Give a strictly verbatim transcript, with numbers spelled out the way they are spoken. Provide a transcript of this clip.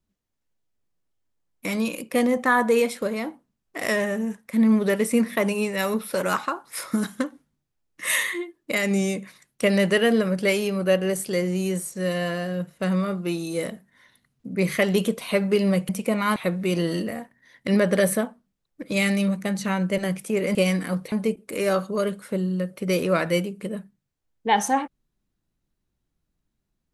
يعني كانت عادية شوية. آه كان المدرسين خانقين أوي بصراحة. يعني كان نادرا لما تلاقي مدرس لذيذ، آه فاهمة، بي بيخليكي تحبي المكان. انتي كان عندك تحبي ال- المدرسة. يعني ما كانش عندنا كتير كان أو عندك ايه أخبارك في الابتدائي وإعدادي وكده؟ لا صراحة